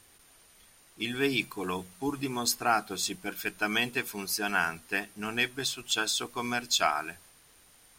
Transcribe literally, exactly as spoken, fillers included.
Il veicolo, pur dimostratosi perfettamente funzionante, non ebbe successo commerciale.